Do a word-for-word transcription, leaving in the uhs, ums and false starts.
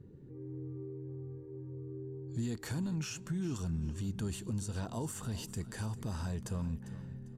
Wir können spüren, wie durch unsere aufrechte Körperhaltung